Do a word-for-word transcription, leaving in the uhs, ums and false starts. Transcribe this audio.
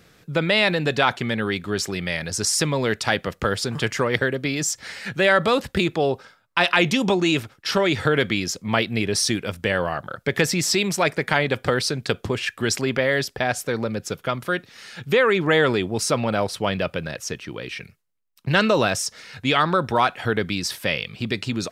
The man in the documentary Grizzly Man is a similar type of person to Troy Hurtubise. They are both people... I, I do believe Troy Hurtubise might need a suit of bear armor because he seems like the kind of person to push grizzly bears past their limits of comfort. Very rarely will someone else wind up in that situation. Nonetheless, the armor brought Hurtubise fame. He, he was